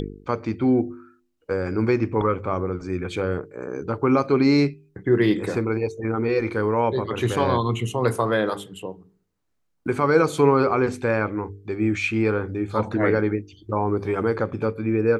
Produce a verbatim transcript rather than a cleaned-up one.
Infatti tu eh, non vedi povertà a Brasilia, cioè eh, da quel lato lì È più eh, ricca. sembra di essere in America, Sì, Europa, non ci sono, perché non ci sono le favelas, insomma. le favela sono all'esterno, devi uscire, devi Ok. farti magari venti chilometri. A me è capitato di vedere